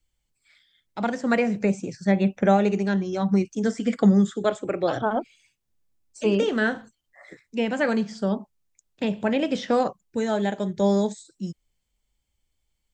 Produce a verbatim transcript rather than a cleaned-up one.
Aparte son varias especies, o sea que es probable que tengan idiomas muy distintos, sí que es como un súper, súper poder. Ajá, El sí. tema que me pasa con eso es ponerle que yo puedo hablar con todos y